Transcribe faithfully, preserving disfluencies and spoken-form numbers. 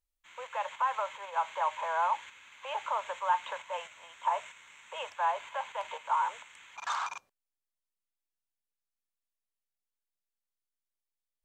We've got a five oh three off Del Perro. Vehicle's a black turf A Z-type. Be advised, suspect is armed.